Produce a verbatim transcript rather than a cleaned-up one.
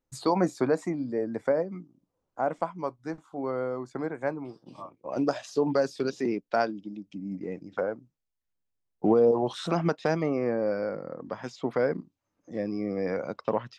تحسهم الثلاثي اللي اللي فاهم. عارف احمد ضيف و- وسمير غانم، وانا بحسهم بقى الثلاثي بتاع الجيل الجديد يعني فاهم. و- وخصوصا احمد فهمي، آه، بحسه فاهم يعني، آه، اكتر واحد